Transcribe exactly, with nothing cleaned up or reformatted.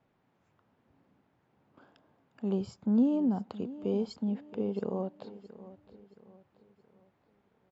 листни на три песни вперед